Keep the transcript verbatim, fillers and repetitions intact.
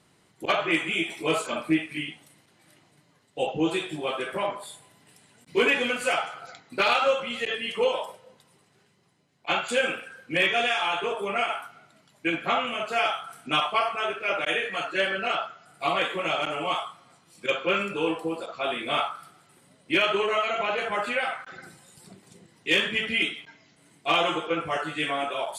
What they did was completely opposite to what they promised. Bune gumensa dado B J P ko anchen Meghalaya ado kona dengtang macha napat na kita direct macam mana amai kona ganwa gapan dol ko zakhalinga ya dol rangara baje party ra N P P aro gapan party je ma dox